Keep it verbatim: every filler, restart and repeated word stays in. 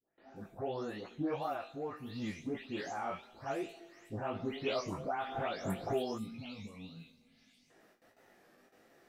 and pulling it. Feel how that forces you to get your abs tight and how it gets your upper back tight and pulling the tailbone in.